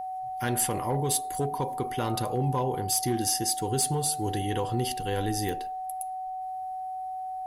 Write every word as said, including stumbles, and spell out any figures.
Ein von August Prokop geplanter Umbau im Stil des Historismus wurde jedoch nicht realisiert.